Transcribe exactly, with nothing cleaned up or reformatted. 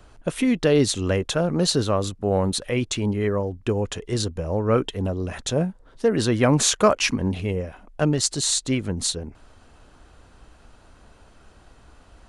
A few days later, Missus Osborne's eighteen-year-old daughter Isabel wrote in a letter, "There is a young Scotchman here, a Mister Stevenson."